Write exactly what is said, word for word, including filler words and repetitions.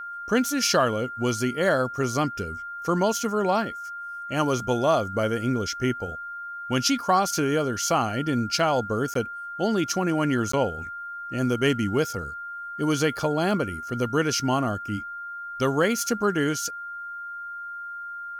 Princess Charlotte was the heir presumptive for most of her life and was beloved by the English people. When she crossed to the other side in childbirth at only twenty-one years old, and the baby with her, it was a calamity for the British monarchy. The race to produce